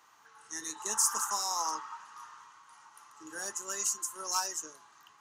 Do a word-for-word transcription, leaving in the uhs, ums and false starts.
And he gets the fall. Congratulations for Elijah.